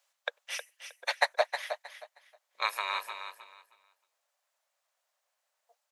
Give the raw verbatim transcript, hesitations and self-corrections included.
Ujú, ujú, ujú, ujú.